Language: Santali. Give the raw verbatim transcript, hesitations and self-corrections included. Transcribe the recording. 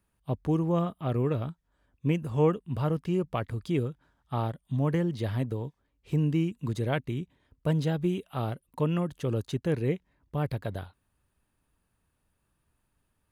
ᱚᱯᱩᱨᱵᱟ ᱟᱨᱳᱨᱟ ᱢᱤᱫᱦᱚᱲ ᱵᱷᱟᱨᱚᱛᱤᱭᱚ ᱯᱟᱴᱷᱚᱠᱤᱭᱟᱹ ᱟᱨ ᱢᱚᱰᱮᱞ ᱡᱟᱦᱟᱸᱭ ᱫᱚ ᱦᱤᱱᱫᱤ, ᱜᱩᱡᱨᱟᱴᱤ, ᱯᱟᱧᱡᱟᱵᱤ ᱟᱨ ᱠᱚᱱᱱᱚᱲ ᱪᱚᱞᱚᱛ ᱪᱤᱛᱟᱹᱨ ᱨᱮᱭ ᱯᱟᱴᱷ ᱟᱠᱟᱫᱟ ᱾